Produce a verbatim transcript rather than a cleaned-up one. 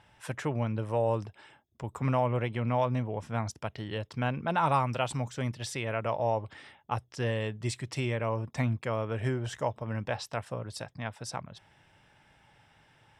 förtroendevald på kommunal och regional nivå för Vänsterpartiet, men, men alla andra som också är intresserade av att eh, diskutera och tänka över hur skapar vi de bästa förutsättningarna för samhället.